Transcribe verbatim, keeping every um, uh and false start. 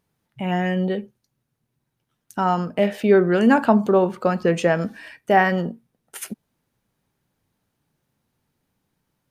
And um, if you're really not comfortable with going to the gym, then